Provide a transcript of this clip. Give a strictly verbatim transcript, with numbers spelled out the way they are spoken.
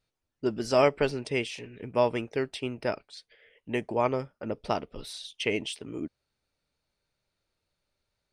The bizarre presentation, involving thirteen ducks, an iguana, and a platypus, changed the mood.